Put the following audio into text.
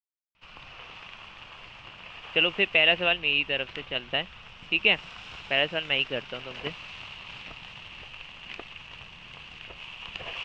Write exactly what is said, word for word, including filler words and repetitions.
चलो फिर पहला सवाल मेरी तरफ से चलता है, ठीक है। पहला सवाल मैं ही करता हूँ तुमसे।